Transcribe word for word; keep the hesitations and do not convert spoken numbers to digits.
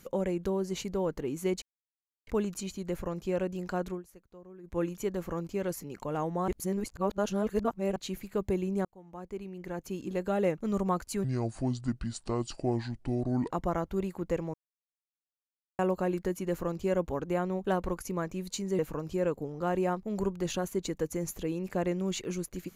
orei douăzeci și două treizeci, polițiștii de frontieră din cadrul sectorului Poliție de Frontieră Sân Nicolau Mare verifică pe linia combaterii migrației ilegale. În urma acțiunii au fost depistați cu ajutorul aparaturii cu termometru la localității de frontieră Pordeanu, la aproximativ cincizeci de frontieră cu Ungaria, un grup de șase cetățeni străini care nu își justifică